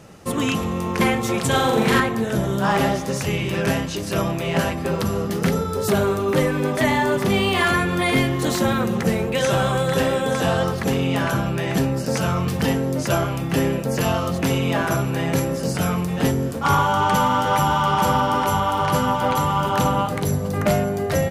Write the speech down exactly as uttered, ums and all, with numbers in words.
Sweet, and she told me I could. I asked to see her and she told me I could. Something tells me I'm into something good. Something tells me I'm into something. Something tells me I'm into something. Ah.